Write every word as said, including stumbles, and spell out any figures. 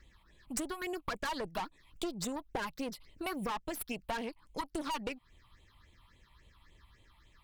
ਜਦੋਂ ਮੈਨੂੰ ਪਤਾ ਲੱਗਾ ਕਿ ਜੋ ਪੈਕੇਜ ਮੈਂ ਵਾਪਸ ਕੀਤਾ ਹੈ ਉਹ ਤੁਹਾਡੇ